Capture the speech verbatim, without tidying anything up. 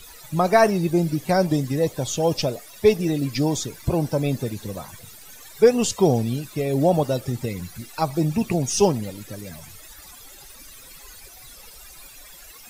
magari rivendicando in diretta social fedi religiose prontamente ritrovate. Berlusconi, che è uomo d'altri tempi, ha venduto un sogno agli italiani.